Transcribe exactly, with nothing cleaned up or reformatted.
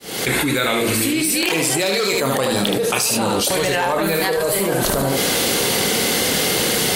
Cuidar a los niños. Sí, sí. Es diario de campaña. Así no. Pues va a venir el corazón, buscamos.